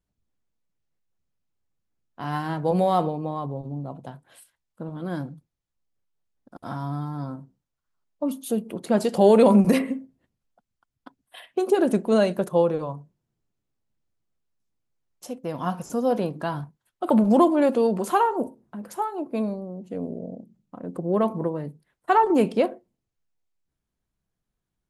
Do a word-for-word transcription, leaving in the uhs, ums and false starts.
아, 뭐뭐와 뭐뭐와 뭐뭐인가 보다. 그러면은, 아, 어, 진짜 어떻게 하지? 더 어려운데? 힌트를 듣고 나니까 더 어려워. 책 내용. 아, 그 소설이니까. 아까 뭐 물어보려도 뭐 사랑, 아, 그 사랑 얘기인지 뭐, 아, 그 뭐라고 물어봐야지. 사랑 얘기야?